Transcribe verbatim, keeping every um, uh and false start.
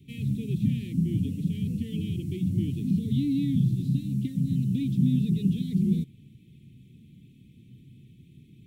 To the Shag music, the South Carolina beach music. So you use the South Carolina beach music in Jacksonville?